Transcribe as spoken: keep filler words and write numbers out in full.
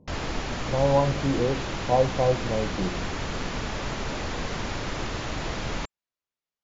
nine one two eight, five five nine two.